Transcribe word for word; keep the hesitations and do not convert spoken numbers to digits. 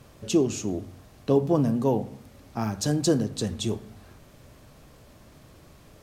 救赎都不能够啊真正的拯救。